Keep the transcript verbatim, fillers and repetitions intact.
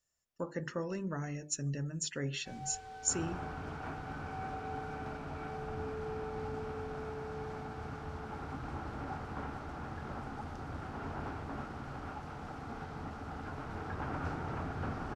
For controlling riots and demonstrations, see